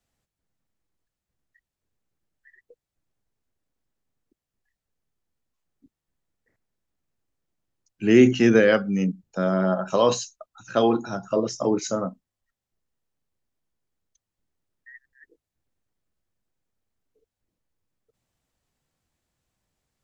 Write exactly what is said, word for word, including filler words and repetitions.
ليه كده يا ابني انت؟ خلاص هتخول هتخلص اول سنة.